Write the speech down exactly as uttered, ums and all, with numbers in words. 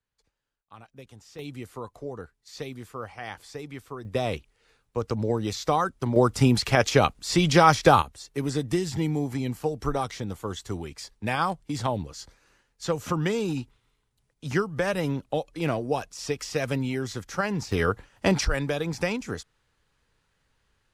On a, they can save you for a quarter, save you for a half, save you for a day. But the more you start, the more teams catch up. See Josh Dobbs. It was a Disney movie in full production the first two weeks. Now he's homeless. So for me, you're betting, you know, what, six, seven years of trends here, and trend betting's dangerous.